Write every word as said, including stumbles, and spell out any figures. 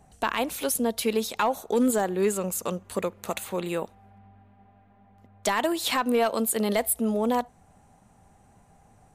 beeinflussen natürlich auch unser Lösungs- und Produktportfolio. Dadurch haben wir uns in den letzten Monaten